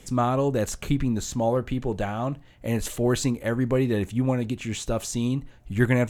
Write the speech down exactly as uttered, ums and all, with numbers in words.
model that's keeping the smaller people down, and it's forcing everybody that if you want to get your stuff seen, you're gonna have